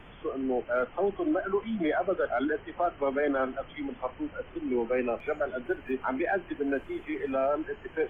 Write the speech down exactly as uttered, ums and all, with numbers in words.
انه صوت له قيمه ابدا. الاتفاق ما بين الاقليم الخرطوم السني وبين جبل الدرزي عم بيؤدي بالنتيجه الى الاتفاق